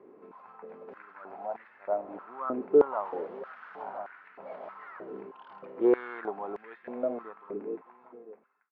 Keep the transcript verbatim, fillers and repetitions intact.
Lumba-lumba sekarang dibuang ke laut. Ye, lumba-lumba senang dia tuh.